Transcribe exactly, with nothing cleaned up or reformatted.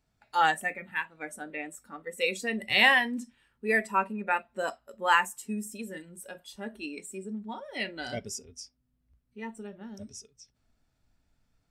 uh, second half of our Sundance conversation. And we are talking about the last two seasons of Chucky, season one. Episodes. Yeah, that's what I meant. Episodes.